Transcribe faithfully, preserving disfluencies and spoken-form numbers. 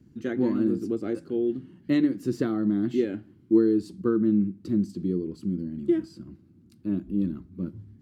Jack well, Daniels was, was ice cold. And it's a sour mash. Yeah. Whereas bourbon tends to be a little smoother anyway. Yeah. So, uh, you know, but...